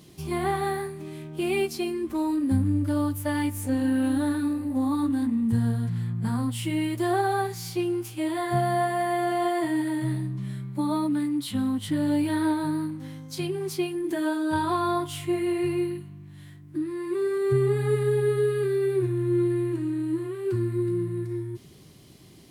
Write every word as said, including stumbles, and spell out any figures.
天已经不能够再滋润我们的老去的心田，我们就这样静静的老去。